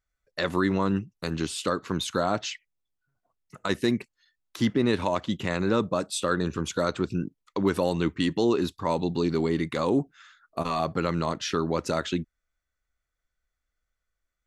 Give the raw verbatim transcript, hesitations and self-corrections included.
everyone and just start from scratch. I think keeping it Hockey Canada, but starting from scratch with with all new people is probably the way to go. Uh, but I'm not sure what's actually